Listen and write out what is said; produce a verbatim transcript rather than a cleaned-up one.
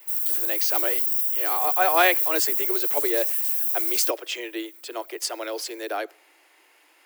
for the next summer. You know, I, I honestly think it was a, probably a, a missed opportunity to not get someone else in there, Dave.